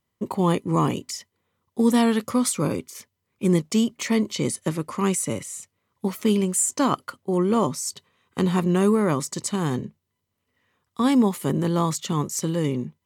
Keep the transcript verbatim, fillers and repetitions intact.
quite right, or they're at a crossroads, in the deep trenches of a crisis, or feeling stuck or lost and have nowhere else to turn. I'm often the last chance saloon,